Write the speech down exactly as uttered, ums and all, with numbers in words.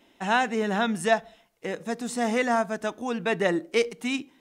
هذه الهمزة فتسهلها فتقول بدل ائتي